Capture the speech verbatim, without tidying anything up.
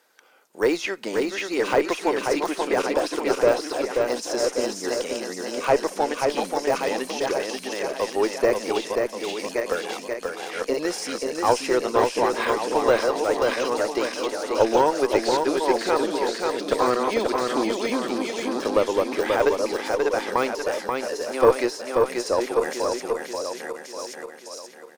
Raise your game, raise your game, high performance secrets to be the best of the best, and sustain your game. High performance, high performance, high management, avoid stagnation, and burnout. In this season, I'll share the most powerful lessons I teach, along with exclusive commentaries to arm you with tools to level up your habits, your habit of mindset, mindset, focus, focus, self-awareness.